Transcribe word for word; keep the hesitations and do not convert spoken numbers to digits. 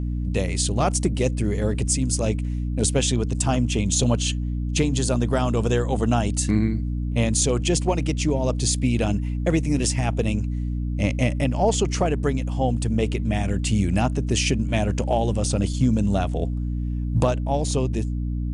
day. So lots to get through, Eric. It seems like, you know, especially with the time change, so much changes on the ground over there overnight. Mm-hmm. And so just want to get you all up to speed on everything that is happening and, and also try to bring it home to make it matter to you. Not that this shouldn't matter to all of us on a human level, but also the